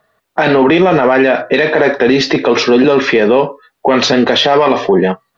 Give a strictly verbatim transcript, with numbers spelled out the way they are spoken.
En obrir la navalla era característic el soroll del fiador quan s'encaixava la fulla.